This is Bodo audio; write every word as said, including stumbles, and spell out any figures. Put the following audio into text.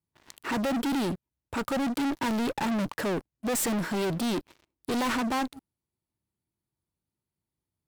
हादोरगिरि फखरुद्दीन आली आहमेदखौ बोसोन होयो दि इलाहाबाद